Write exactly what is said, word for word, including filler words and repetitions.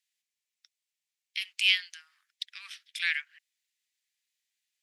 Entiendo. Uf, claro.